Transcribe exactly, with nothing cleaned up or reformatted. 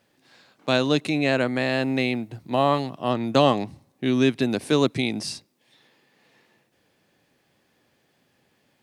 by looking at a man named Mang Andong, who lived in the Philippines.